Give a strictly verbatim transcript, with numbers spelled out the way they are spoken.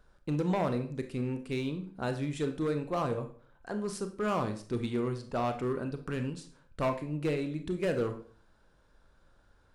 In the morning the king came as usual to inquire, and was surprised to hear his daughter and the prince talking gaily together.